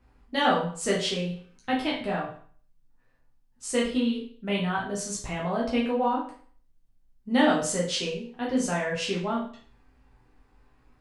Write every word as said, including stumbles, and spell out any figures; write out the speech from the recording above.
"No," said she, "I can't go." Said he, "May not Missus Pamela take a walk?" "No," said she, "I desire she won't."